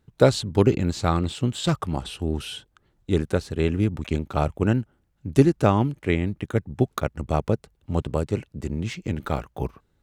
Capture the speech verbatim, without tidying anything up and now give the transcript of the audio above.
تَس بُڈٕ اِنسان سُند سخ محسوٗس ییلہِ تَس ریلوے بُکِنگ کارکُنن دِلہٕ تام ٹرین ٹکٹ بُک کرنہٕ باپتھ مُتبٲدِل دِنہٕ نِش اِنکار کور۔